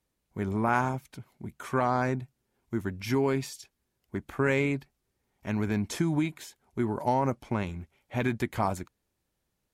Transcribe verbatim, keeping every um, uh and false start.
We laughed, we cried, we rejoiced, we prayed, and within two weeks we were on a plane headed to Kazakhstan.